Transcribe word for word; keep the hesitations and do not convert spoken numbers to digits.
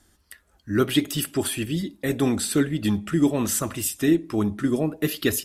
L'objectif poursuivi est donc celui d'une plus grande simplicité pour une plus grande efficacité.